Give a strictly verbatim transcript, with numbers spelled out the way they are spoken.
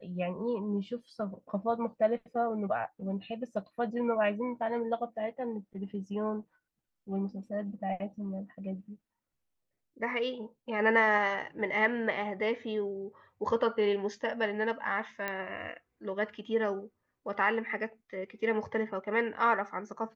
يعني إيه نشوف ثقافات مختلفة ونبقى ونحب الثقافات دي ونبقى عايزين نتعلم اللغة بتاعتها من التلفزيون والمسلسلات بتاعتهم والحاجات دي. ده حقيقي، يعني انا من اهم اهدافي و- وخططي للمستقبل ان انا ابقى عارفة لغات كتيرة و... واتعلم حاجات كتيرة مختلفة، وكمان اعرف عن ثقافة